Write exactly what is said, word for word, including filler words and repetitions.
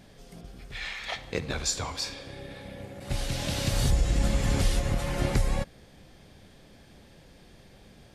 It never stops.